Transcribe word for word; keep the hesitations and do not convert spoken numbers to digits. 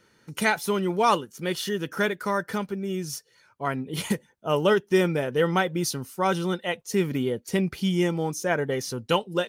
caps on your wallets. Make sure the credit card companies are alert them that there might be some fraudulent activity at ten p.m. on Saturday. So don't let